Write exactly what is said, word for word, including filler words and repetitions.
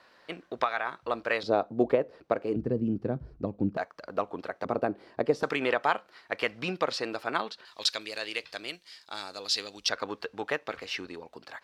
ho pagarà l'empresa Boquet perquè entra dintre del contracte, del contracte. Per tant, aquesta primera part, aquest vint per cent de fanals, els canviarà directament de la seva butxaca Boquet perquè així ho diu el contracte.